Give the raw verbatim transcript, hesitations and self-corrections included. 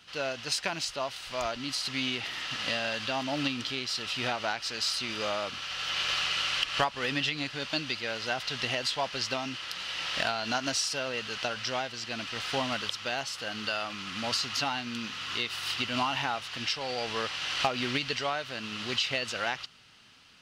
uh, this kind of stuff uh, needs to be uh, done only in case if you have access to uh, proper imaging equipment, because after the head swap is done, uh, not necessarily that our drive is going to perform at its best, and um, most of the time if you do not have control over how you read the drive and which heads are active,